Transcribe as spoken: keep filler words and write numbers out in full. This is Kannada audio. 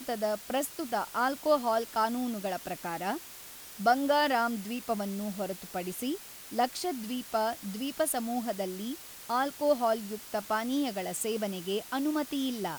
ಭಾರತದ ಪ್ರಸ್ತುತ ಆಲ್ಕೋಹಾಲ್ ಕಾನೂನುಗಳ ಪ್ರಕಾರ, ಬಂಗಾರಾಮ್ ದ್ವೀಪವನ್ನು ಹೊರತುಪಡಿಸಿ ಲಕ್ಷದ್ವೀಪ ದ್ವೀಪಸಮೂಹದಲ್ಲಿ ಆಲ್ಕೋಹಾಲ್ ಯುಕ್ತ ಪಾನೀಯಗಳ ಸೇವನೆಗೆ ಅನುಮತಿಯಿಲ್ಲ.